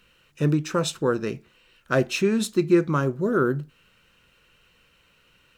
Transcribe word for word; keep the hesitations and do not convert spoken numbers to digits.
and be trustworthy. I choose to give my word